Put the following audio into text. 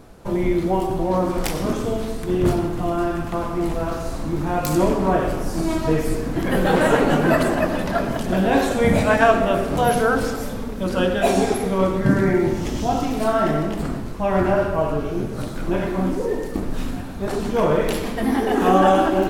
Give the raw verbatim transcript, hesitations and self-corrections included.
We want more rehearsals, meeting on time, talking less. You have no rights, basically. And next week, I have the pleasure, as I did a week ago, of hearing twenty-nine clarinet auditions. Next one, it's a joy. Uh,